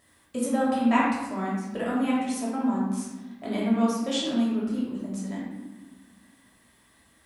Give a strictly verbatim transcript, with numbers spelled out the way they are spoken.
Isabel came back to Florence, but only after several months, an interval sufficiently replete with incident.